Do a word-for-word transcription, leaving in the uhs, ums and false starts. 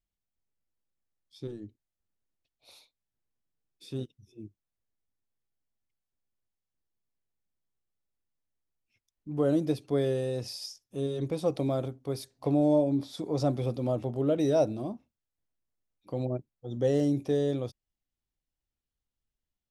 Sí, sí, sí. Bueno, y después eh, empezó a tomar, pues, como, su- o sea, empezó a tomar popularidad, ¿no? Como en los veinte en los...